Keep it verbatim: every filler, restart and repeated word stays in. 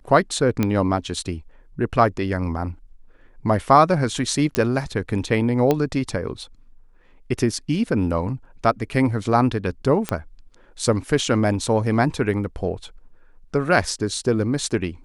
"Quite certain, your Majesty," replied the young man. "My father has received a letter containing all the details. It is even known that the king has landed at Dover. Some fishermen saw him entering the port. The rest is still a mystery."